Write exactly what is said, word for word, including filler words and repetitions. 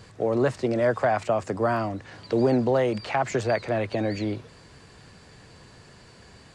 or lifting an aircraft off the ground, the wind blade captures that kinetic energy